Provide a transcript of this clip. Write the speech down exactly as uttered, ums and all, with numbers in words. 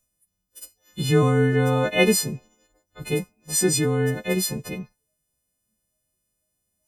your uh, Edison. Okay, this is your Edison thing.